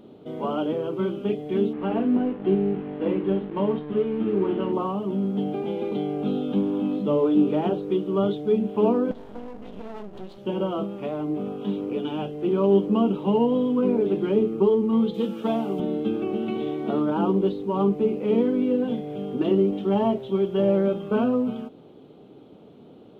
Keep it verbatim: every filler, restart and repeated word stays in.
Whatever Victor's plan might be, they just mostly went along. So in Gaspy's lush green forest, set up camp in at the old mud hole where the great bull moose did frown. Around the swampy area, many tracks were thereabout.